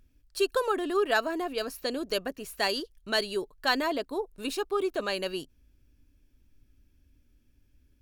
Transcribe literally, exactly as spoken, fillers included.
చిక్కుముడులు రవాణా వ్యవస్థను దెబ్బతీస్తాయి మరియు కణాలకు విషపూరితమైనవి.